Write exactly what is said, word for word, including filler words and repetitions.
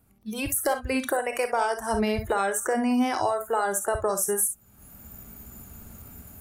leaves complete करने के बाद हमें फ्लावर्स करने हैं और फ्लावर्स का प्रोसेस